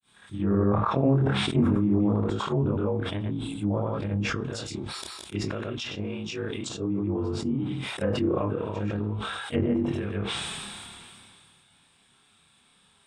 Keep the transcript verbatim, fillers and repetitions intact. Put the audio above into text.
Your account actively you want to scroll down and you want to ensure that you basically change your age, so you will see that you have the option to edit the